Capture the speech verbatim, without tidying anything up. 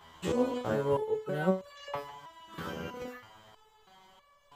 So I will open up